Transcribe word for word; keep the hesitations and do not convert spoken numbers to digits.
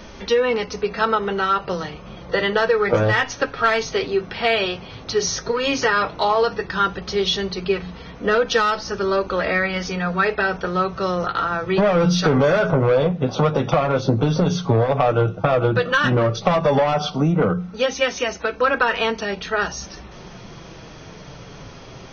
doing it to become a monopoly. That, in other words, right. that's the price that you pay to squeeze out all of the competition, to give no jobs to the local areas, you know, wipe out the local uh, retail Well, it's shops. The American way. It's what they taught us in business school, how to, how to but not, you know, it's called the lost leader. Yes, yes, yes, but what about antitrust?